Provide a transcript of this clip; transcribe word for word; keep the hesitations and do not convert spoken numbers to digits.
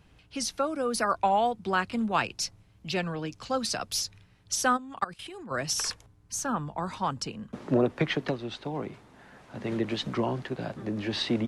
His photos are all black and white, generally close-ups. Some are humorous, some are haunting. When a picture tells a story, I think they're just drawn to that. They just see the